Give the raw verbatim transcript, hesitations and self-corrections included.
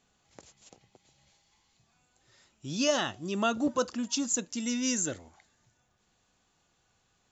я не могу подключиться к телевизору